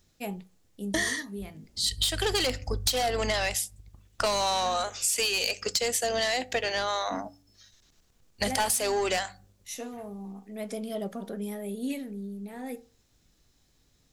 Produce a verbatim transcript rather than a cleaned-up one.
Bien, intuimos bien. Yo, yo creo que lo escuché alguna vez. Como, sí, escuché eso alguna vez, pero no, no estaba segura. Yo no he tenido la oportunidad de ir ni nada y